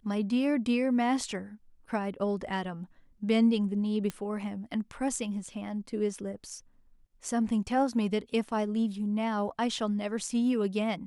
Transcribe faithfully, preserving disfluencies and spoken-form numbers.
"My dear, dear master," cried old Adam, bending the knee before him and pressing his hand to his lips. "Something tells me that if I leave you now I shall never see you again.